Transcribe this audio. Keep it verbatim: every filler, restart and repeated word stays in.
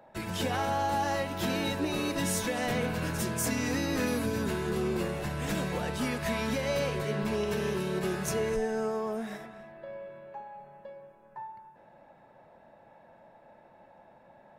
God, give me the strength to do what you created me to do.